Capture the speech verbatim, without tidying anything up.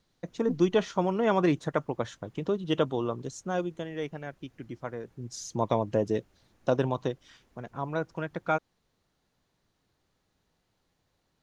actually দুইটার সমন্বয়ে আমাদের ইচ্ছাটা প্রকাশ পায়, কিন্তু ওই যে যেটা বললাম যে স্নায়ুবিজ্ঞানীরা এখানে আর কি একটু ডিফারেন্স মতামত দেয় যে তাদের মতে মানে আমরা কোন একটা কাজ